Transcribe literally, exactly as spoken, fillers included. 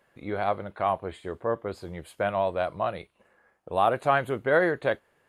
you haven't accomplished your purpose and you've spent all that money. A lot of times with barrier tech,